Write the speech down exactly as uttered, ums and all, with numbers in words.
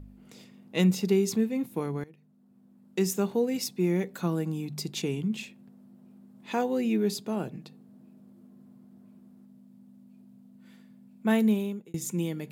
And today's moving forward, is the Holy Spirit calling you to change? How will you respond? My name is Nia McKenna.